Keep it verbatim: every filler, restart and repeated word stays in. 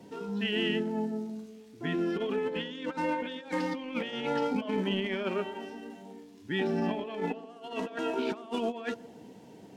Sí, visur Dievas prieks un līksma miers, visur valda šaloj